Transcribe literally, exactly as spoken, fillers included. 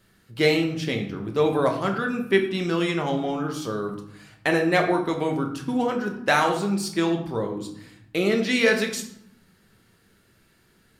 Game changer. With over one hundred fifty million homeowners served and a network of over two hundred thousand skilled pros, Angie has ex-